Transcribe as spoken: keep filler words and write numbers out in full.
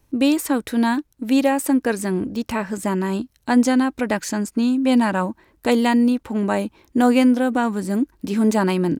बे सावथुना वीरा शंकरजों दिथा होजानाय अंजना प्र'डाक्शन्सनि बेनाराव कल्याणनि फंबाय नगेन्द्र बाबूजों दिहुनजानायमोन।